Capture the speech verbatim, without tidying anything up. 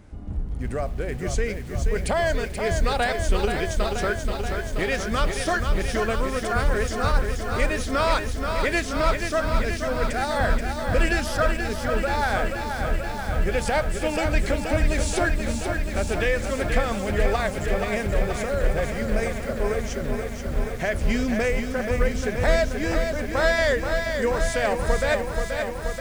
You drop dead. You see, retirement is not absolute. It's not certain. It is not certain that you'll never retire. It's not. It is not. It is not certain that you'll retire. But it is certain that you'll die. It is absolutely, completely certain that the day is going to come when your life is going to end on this earth. Have you made preparation? Have you made preparation? Have you prepared yourself for that?